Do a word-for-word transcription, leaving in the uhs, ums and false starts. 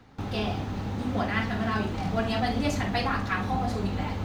แกหัวหน้าฉันมาเราอีกแล้ววันนี้มันเรียกฉันไปด่ากลางห้องประชุมอีกแล้ว